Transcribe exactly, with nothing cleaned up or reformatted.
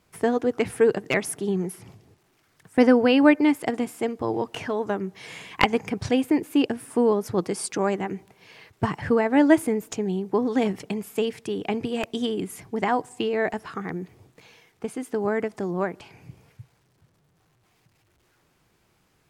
filled with the fruit of their schemes. For the waywardness of the simple will kill them, and the complacency of fools will destroy them. But whoever listens to me will live in safety and be at ease without fear of harm. This is the word of the Lord.